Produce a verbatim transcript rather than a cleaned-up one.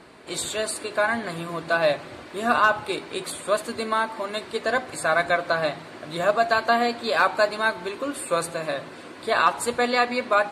Stress के कारण नहीं होता है। यह आपके एक स्वस्थ दिमाग होने की तरफ इशारा करता है। यह बताता है कि आपका दिमाग बिल्कुल स्वस्थ है। क्या आज से पहले आप ये बात